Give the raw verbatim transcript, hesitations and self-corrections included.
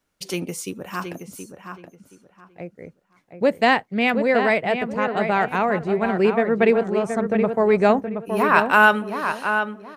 interesting to see what happens. To see what happens. I agree. With that, ma'am, we are right at the top of our hour. Do you want to leave everybody with a little something before we go? Yeah. Um, yeah. Um,